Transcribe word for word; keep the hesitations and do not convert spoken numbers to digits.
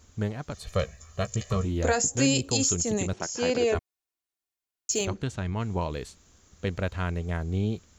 Простые истины. Серия семь. ดร. ไซมอน วอลเลซเป็นประธานในงานนี้